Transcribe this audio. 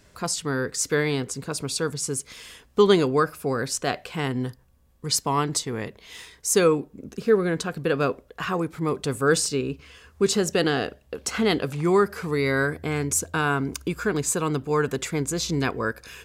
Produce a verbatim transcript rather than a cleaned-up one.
customer experience and customer services, building a workforce that can respond to it. So here we're going to talk a bit about how we promote diversity, which has been a tenet of your career. And um, you currently sit on the board of the Transition Network,